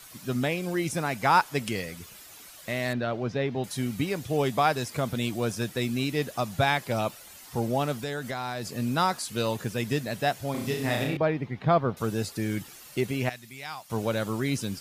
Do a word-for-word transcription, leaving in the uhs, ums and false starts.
the main reason I got the gig and uh, was able to be employed by this company was that they needed a backup for one of their guys in Knoxville because they didn't, at that point, didn't have anybody that could cover for this dude if he had to be out for whatever reasons.